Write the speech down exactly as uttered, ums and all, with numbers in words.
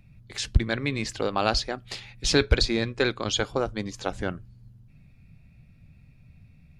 ex primer ministro de Malasia, es el presidente del Consejo de Administración.